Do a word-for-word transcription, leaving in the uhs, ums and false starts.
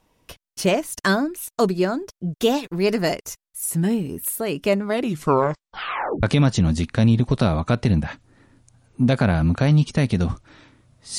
Chest, arms, or beyond? Get rid of it. Smooth, sleek, and ready for... 掛町の実家にいることは分かってるんだ。だから迎えに行きたいけど、